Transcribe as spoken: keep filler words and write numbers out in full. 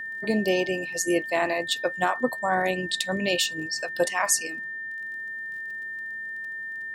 Organ dating has the advantage of not requiring determinations of potassium.